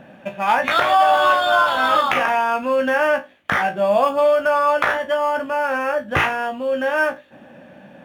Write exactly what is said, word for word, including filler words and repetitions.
जामुना